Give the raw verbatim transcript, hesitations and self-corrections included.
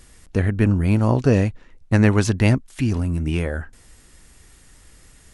There had been rain all day, and there was a damp feeling in the air.